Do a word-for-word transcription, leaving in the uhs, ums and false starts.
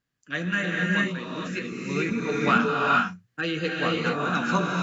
ngày hôm nay còn phải đối diện với hậu quả hay hệ quả nào không